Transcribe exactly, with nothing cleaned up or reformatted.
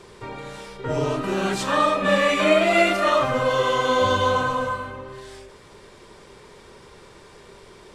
我歌唱每一条河。